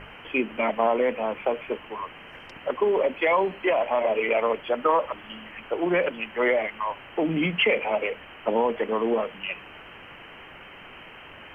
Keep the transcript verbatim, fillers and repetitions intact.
စီတာပါလဲဒါဆက်ဆက်ကိုအခုအကြောင်းပြထားတာတွေကတော့ကျွန်တော်အမြင်တူတဲ့အမြင်ပြောရရင်တော့ပုံကြီးချက်ထားတဲ့သဘောကျွန်တော်တို့ကမြင်